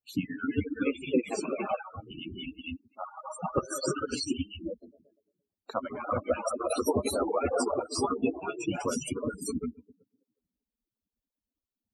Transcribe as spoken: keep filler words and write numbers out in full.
coming out of that.